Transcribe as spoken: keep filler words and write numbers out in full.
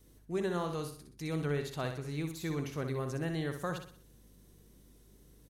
winning all those the underage titles, the youth two and twenty-ones, and then in your first